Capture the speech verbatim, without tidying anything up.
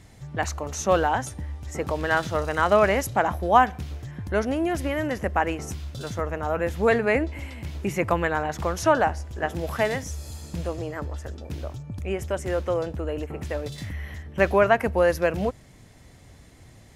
Las consolas se comen a los ordenadores para jugar. Los niños vienen desde París, los ordenadores vuelven y se comen a las consolas. Las mujeres dominamos el mundo. Y esto ha sido todo en tu Daily Fix de hoy. Recuerda que puedes ver mucho